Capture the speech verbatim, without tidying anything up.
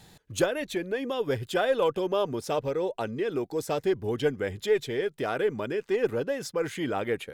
જ્યારે ચેન્નઈમાં વહેંચાયેલ ઓટોમાં મુસાફરો અન્ય લોકો સાથે ભોજન વહેંચે છે, ત્યારે મને તે હૃદયસ્પર્શી લાગે છે.